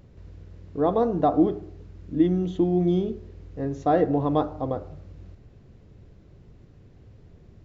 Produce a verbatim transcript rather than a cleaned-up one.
Raman Daud Lim Soo Ngee and Syed Mohamed Ahmed